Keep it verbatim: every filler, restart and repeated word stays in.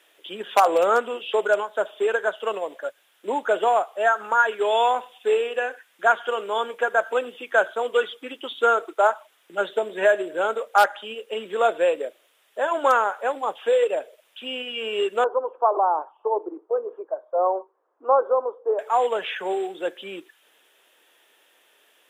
aqui falando sobre a nossa feira gastronômica. Lucas, ó, é a maior feira gastronômica da panificação do Espírito Santo, tá? Nós estamos realizando aqui em Vila Velha. É uma, é uma feira que nós vamos falar sobre panificação, nós vamos ter aula shows aqui